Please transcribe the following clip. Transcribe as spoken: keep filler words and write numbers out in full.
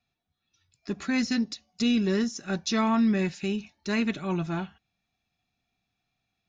The present dealers are John Murphy, David Oliver.